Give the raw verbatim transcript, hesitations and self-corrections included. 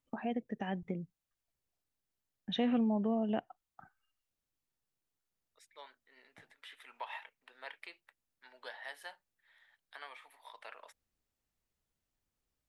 وحياتك تتعدل. شايفة الموضوع لا. اصلا ان انت تمشي في البحر بمركب مجهزة، انا بشوفه خطر اصلا.